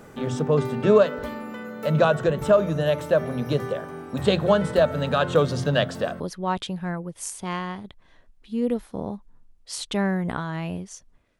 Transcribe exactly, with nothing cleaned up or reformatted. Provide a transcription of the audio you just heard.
You're supposed to do it, and God's going to tell you the next step when you get there. We take one step, and then God shows us the next step. I was watching her with sad, beautiful, stern eyes.